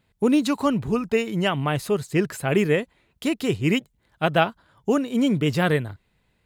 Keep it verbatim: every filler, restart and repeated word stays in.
ᱩᱱᱤ ᱡᱚᱠᱷᱚᱱ ᱵᱷᱩᱞᱛᱮ ᱤᱧᱟᱹᱜ ᱢᱟᱭᱥᱳᱨ ᱥᱤᱞᱠ ᱥᱟᱹᱲᱤᱨᱮ ᱠᱮᱠ ᱮ ᱦᱤᱨᱤᱡ ᱟᱫᱟ ᱩᱱ ᱤᱧᱤᱧ ᱵᱮᱡᱟᱨ ᱮᱱᱟ ᱾